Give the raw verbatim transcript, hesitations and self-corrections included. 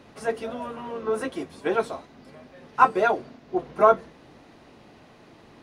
aqui no, no, nas equipes. Veja só. Abel, o próprio